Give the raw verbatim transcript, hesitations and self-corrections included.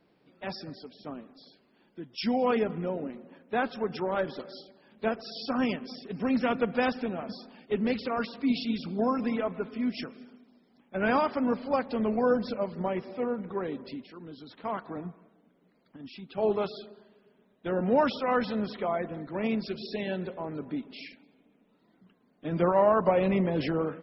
the essence of science. The joy of knowing. That's what drives us. That's science. It brings out the best in us. It makes our species worthy of the future. And I often reflect on the words of my third grade teacher, Missus Cochran, and she told us, there are more stars in the sky than grains of sand on the beach. And there are, by any measure,